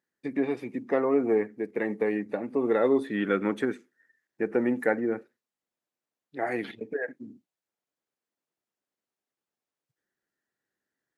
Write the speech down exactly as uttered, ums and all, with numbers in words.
Sí, empieza a sentir calores de de treinta y tantos grados y las noches ya también cálidas. Ay, fíjate